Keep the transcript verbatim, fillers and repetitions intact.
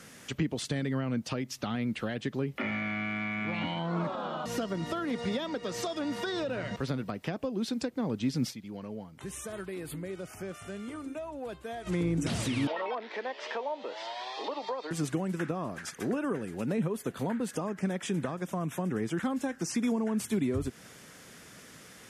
of people standing around in tights dying tragically. Wrong. seven thirty p.m. at the Southern Theater. Presented by Kappa, Lucent Technologies, and C D one oh one. This Saturday is May the fifth, and you know what that means. C D one oh one connects Columbus. Little Brothers is going to the dogs. Literally, when they host the Columbus Dog Connection Dogathon fundraiser, contact the C D one oh one studios.